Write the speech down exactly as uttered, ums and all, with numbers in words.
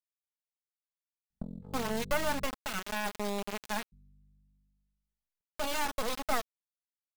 อย่างนี้ก็ยังเป็นสามงานเลยนะคะใช้งานตัวเองต่อ